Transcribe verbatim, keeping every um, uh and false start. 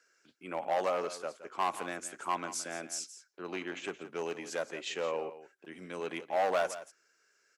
you know, all that other stuff, the confidence, the common sense, their leadership abilities that they show, their humility, all that